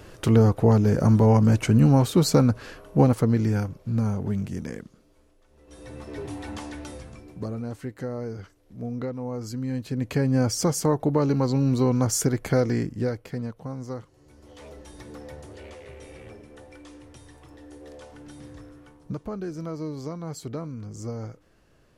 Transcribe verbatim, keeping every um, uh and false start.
tolewa kwa wale ambao wameachwa nyuma, hususan wanafamilia na wengine. Barani Afrika, muungano wa Azimio nchini Kenya sasa wakubali mazungumzo na serikali ya Kenya Kwanza. Na pande zinazozozana Sudan za